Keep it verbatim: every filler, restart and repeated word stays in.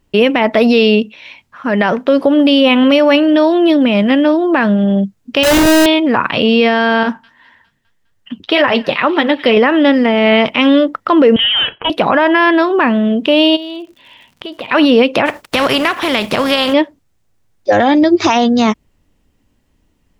Vậy bà, tại vì hồi đợt tôi cũng đi ăn mấy quán nướng nhưng mà nó nướng bằng cái loại ờ, cái loại chảo mà nó kỳ lắm, nên là ăn có bị cái chỗ đó nó nướng bằng cái cái chảo gì á, chảo chảo inox hay là chảo gang á. Chỗ đó nướng than nha.